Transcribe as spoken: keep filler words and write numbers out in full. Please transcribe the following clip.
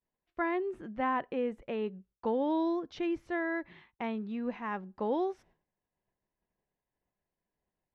friends that is a goal chaser and you have goals,